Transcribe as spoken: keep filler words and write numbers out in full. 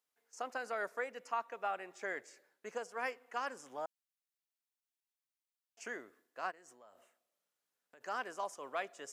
sometimes are afraid to talk about in church because, right, God is love. True, God is love. But God is also righteous